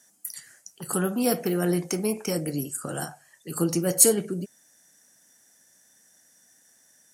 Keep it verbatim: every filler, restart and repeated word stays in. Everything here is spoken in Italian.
L'economia è prevalentemente agricola, le coltivazioni più